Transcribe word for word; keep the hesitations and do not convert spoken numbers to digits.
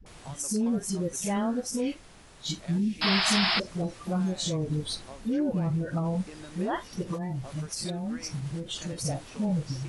As soon as you are sound asleep, she unfastened the cloak from her shoulders, threw it on her own, left the ground and stones and wished herself Kennedy.